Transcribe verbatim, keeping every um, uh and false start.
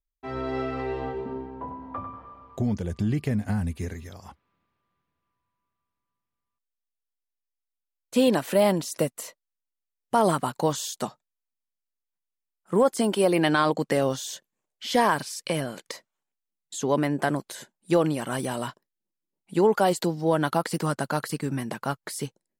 Kuuntelet Liken äänikirjaa. Tina Fränstedt, Palava kosto. Ruotsinkielinen alkuteos Skärseld. Suomentanut Jonja Rajala. Julkaistu vuonna kaksituhattakaksikymmentäkaksi.